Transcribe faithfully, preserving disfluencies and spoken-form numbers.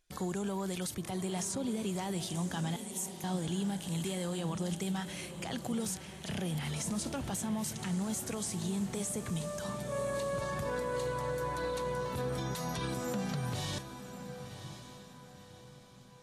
Urólogo del Hospital de la Solidaridad de Girón Camará del Cercado de Lima, que en el día de hoy abordó el tema cálculos renales. Nosotros pasamos a nuestro siguiente segmento.